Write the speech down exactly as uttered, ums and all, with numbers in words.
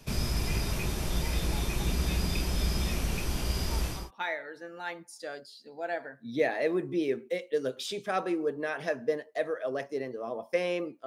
Umpires and line judge, whatever. Yeah, it would be. It, look, she probably would not have been ever elected into the Hall of Fame.